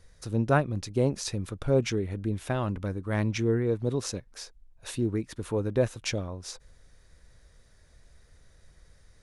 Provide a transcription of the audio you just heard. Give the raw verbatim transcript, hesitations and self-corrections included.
of indictment against him for perjury had been found by the grand jury of Middlesex, a few weeks before the death of Charles.